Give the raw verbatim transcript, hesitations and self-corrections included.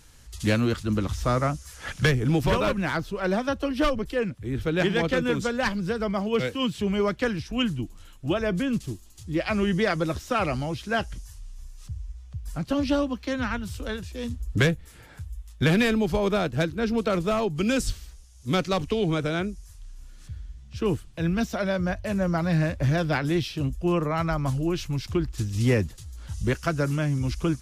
لأنه يخدم بالخسارة. باهي المفاوضات جاوبني على السؤال هذا تجاوبك أنا. إذا كان الفلاح زاد ما هوش تونسي وما يوكلش ولده ولا بنته لأنه يبيع بالخسارة ما هوش لاقي. أنت نجاوبك أنا على السؤال الثاني. باهي لهنا المفاوضات هل تنجموا ترضاوا بنصف ما طلبتوه مثلا؟ شوف المسألة ما أنا معناها هذا علاش نقول رانا ما هوش مشكلة الزيادة بقدر ما هي مشكلة